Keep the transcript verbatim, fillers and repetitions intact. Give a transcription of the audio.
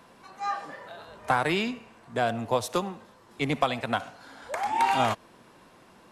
Tari dan kostum ini paling kena. Uh.